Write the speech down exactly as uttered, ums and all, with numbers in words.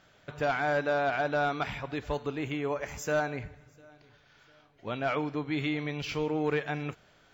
تعالى على محض فضله وإحسانه، ونعوذ به من شرور أنفسنا